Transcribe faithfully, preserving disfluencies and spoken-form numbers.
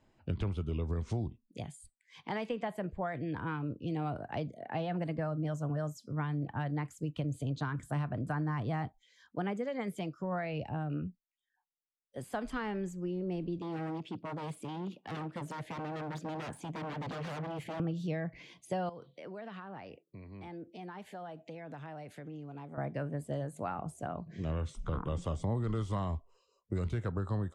in terms of delivering food. Yes. And I think that's important. Um, you know, I I am going to go Meals on Wheels run uh, next week in Saint John because I haven't done that yet. When I did it in Saint Croix, um, sometimes we may be the only people they see because um, their family members may not see them or they don't have any family here. So we're the highlight. Mm-hmm. And and I feel like they are the highlight for me whenever I go visit as well. So no, that's, that, um, that's awesome. We're going to uh, we're gonna take a break when we